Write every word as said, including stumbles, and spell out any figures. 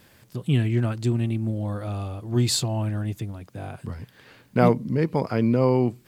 you know, you're not doing any more uh, resawing or anything like that. Right. Now, maple, I know